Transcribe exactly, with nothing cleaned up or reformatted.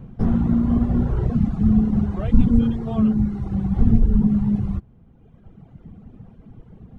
Right into the corner.